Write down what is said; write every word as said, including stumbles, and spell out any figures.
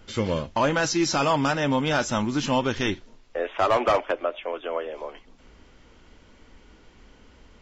شما. آقای مسیحی سلام، من امامی هستم. روز شما بخیر. سلام دارم خدمت شما جناب امامی.